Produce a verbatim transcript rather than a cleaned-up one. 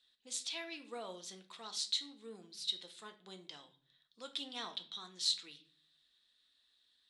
Miss Terry rose and crossed two rooms to the front window, looking out upon the street.